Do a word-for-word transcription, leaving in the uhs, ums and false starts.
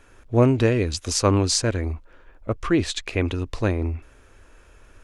One day, as the sun was setting, a priest came to the plain.